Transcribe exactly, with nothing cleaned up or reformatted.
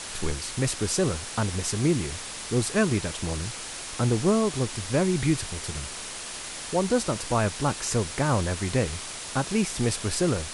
twins, Miss Priscilla and Miss Amelia, rose early that morning, and the world looked very beautiful to them. One does not buy a black silk gown every day. At least Miss Priscilla